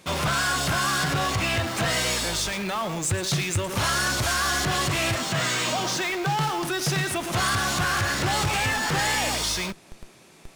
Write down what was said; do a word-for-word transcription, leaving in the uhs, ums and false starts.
A fine, fine looking thing. And she knows that she's a fine, fine looking thing. Oh, she knows that she's a fine, fine looking thing. She